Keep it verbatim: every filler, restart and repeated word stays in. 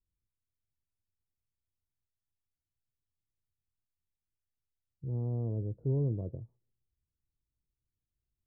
아, 맞아. 그거는 맞아.